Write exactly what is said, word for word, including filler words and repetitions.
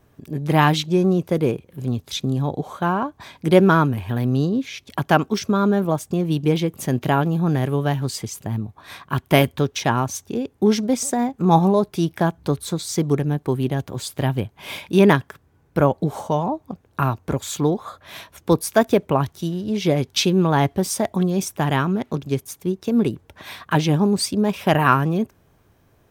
dráždění tedy vnitřního ucha, kde máme hlemýšť a tam už máme vlastně výběžek centrálního nervového systému. A této části už by se mohlo týkat to, co si budeme povídat o stravě. Jinak pro ucho a pro sluch v podstatě platí, že čím lépe se o něj staráme od dětství, tím líp. A že ho musíme chránit